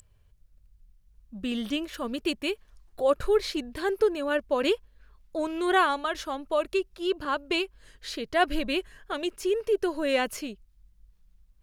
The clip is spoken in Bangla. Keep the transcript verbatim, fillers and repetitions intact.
বিল্ডিং সমিতিতে কঠোর সিদ্ধান্ত নেওয়ার পরে অন্যরা আমার সম্পর্কে কী ভাববে সেটা ভেবে আমি চিন্তিত হয়ে আছি।